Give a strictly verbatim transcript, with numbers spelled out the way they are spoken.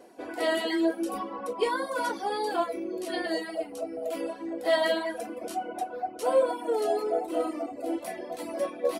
and you're hungry, and ooh.